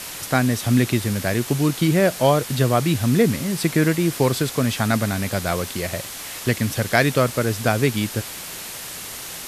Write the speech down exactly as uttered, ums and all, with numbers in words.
पाकिस्तान ने इस हमले की जिम्मेदारी कबूल की है और जवाबी हमले में सिक्योरिटी फोर्सेस को निशाना बनाने का दावा किया है, लेकिन सरकारी तौर पर इस दावे की